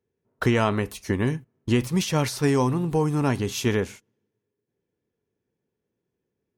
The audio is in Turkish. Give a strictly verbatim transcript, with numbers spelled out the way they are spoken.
Kıyamet günü yetmiş arsayı onun boynuna geçirir.